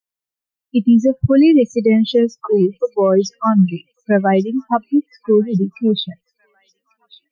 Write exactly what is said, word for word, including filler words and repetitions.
It is a fully residential school for boys only, providing public school education.